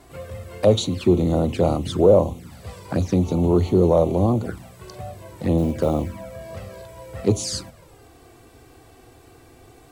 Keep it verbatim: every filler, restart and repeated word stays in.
executing our jobs well, I think then we're here a lot longer. And um, it's